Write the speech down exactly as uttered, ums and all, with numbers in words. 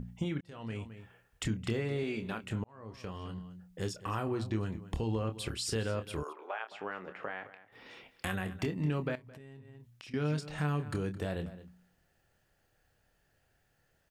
He would tell me, today, not tomorrow, Sean, as I was doing pull-ups or sit-ups or laps around the track, and I didn't know back then just how good that